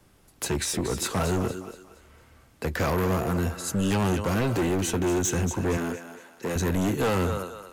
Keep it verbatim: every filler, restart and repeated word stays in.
Tekst syvogtredive. Da Kauraverne snirede Baldev, således at han kunne være deres allierede,